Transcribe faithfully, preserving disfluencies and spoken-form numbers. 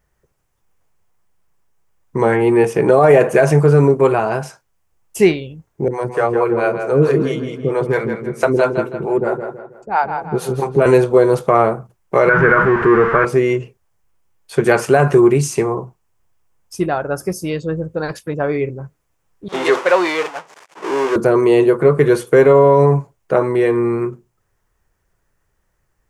Imagínese, no, ya te hacen cosas muy voladas, Sí, demasiado voladas, ¿no? Y, y conocer también la cultura. claro. Esos son planes buenos pa- para hacer a futuro, para así soñársela durísimo. Sí, la verdad es que sí, eso es cierto, una experiencia vivirla. Y Y yo, espero vivirla. yo también, yo creo que yo espero también